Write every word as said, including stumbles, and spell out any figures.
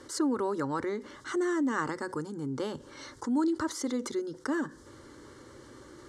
팝송으로 영어를 하나하나 알아가곤 했는데 굿모닝 팝스를 들으니까